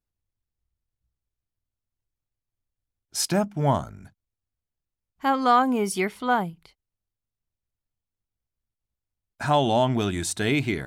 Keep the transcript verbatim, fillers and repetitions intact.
Step one. How long is your flight? How long will you stay here?